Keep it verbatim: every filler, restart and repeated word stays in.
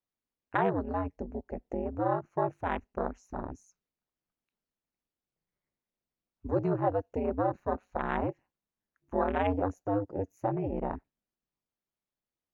I would like to book a table for five persons. Would you have a table for five? Volna egy asztalunk öt személyre?